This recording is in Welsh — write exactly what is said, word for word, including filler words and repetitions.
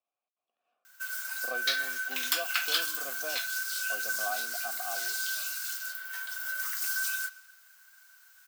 Roedden nhw'n gwylio ffilm ryfedd oedd ymlaen am awr.